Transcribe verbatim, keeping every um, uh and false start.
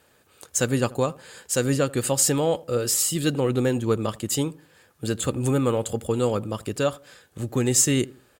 Ça veut dire quoi? Ça veut dire que forcément, euh, si vous êtes dans le domaine du web marketing, vous êtes soit vous-même un entrepreneur web marketeur, vous connaissez